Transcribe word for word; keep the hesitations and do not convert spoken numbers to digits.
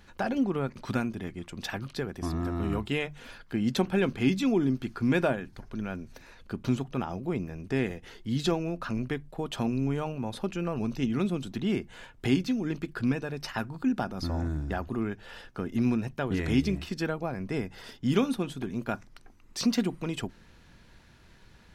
다른 구단들에게 좀 자극제가 됐습니다. 음. 여기에 그 이천팔 년 베이징 올림픽 금메달 덕분이라는 그 분석도 나오고 있는데 이정우, 강백호, 정우영, 뭐 서준원, 원태인 이런 선수들이 베이징 올림픽 금메달에 자극을 받아서 음. 야구를 그 입문했다고 해서 예, 베이징 예. 키즈라고 하는데 이런 선수들, 그러니까 신체 조건이 좋고